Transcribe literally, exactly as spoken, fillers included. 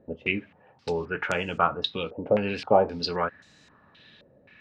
achieve, or the train about this book, and trying to describe him as a writer.